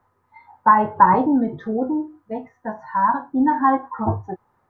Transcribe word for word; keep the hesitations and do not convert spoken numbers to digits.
Bei beiden Methoden wächst das Haar innerhalb kurzer